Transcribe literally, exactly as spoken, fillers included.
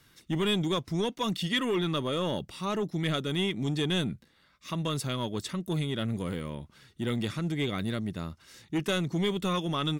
이번엔 누가 붕어빵 기계를 올렸나 봐요. 바로 구매하더니 문제는 한 번 사용하고 창고 행위라는 거예요. 이런 게 한두 개가 아니랍니다. 일단 구매부터 하고 많은